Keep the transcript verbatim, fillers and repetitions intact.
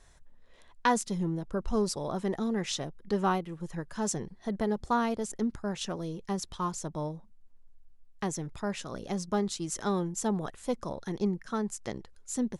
as to whom the proposal of an ownership divided with her cousin had been applied as impartially as possible. As impartially as Bunchy's own somewhat fickle and inconstant sympathy